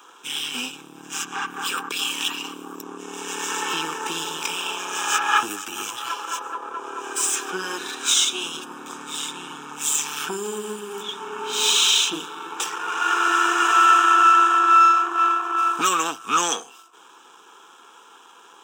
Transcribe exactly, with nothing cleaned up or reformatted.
Iubire, iubire, iubire, sfârșit, sfârșit. Nu, nu, nu!